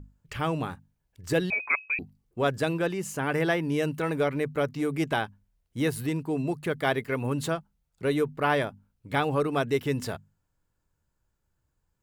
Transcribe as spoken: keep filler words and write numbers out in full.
ठाउँमा जल्ली वा जङ्गली साँढेलाई नियन्त्रण गर्ने प्रतियोगिता यस दिनको मुख्य कार्यक्रम हुन्छ र यो प्रायः गाउँहरूमा देखिन्छ।